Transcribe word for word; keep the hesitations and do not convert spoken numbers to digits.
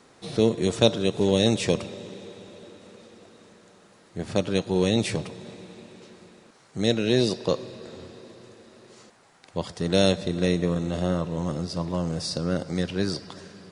يفرق وينشر يفرق وينشر من رزق واختلاف الليل والنهار وما أنزل الله من السماء من رزق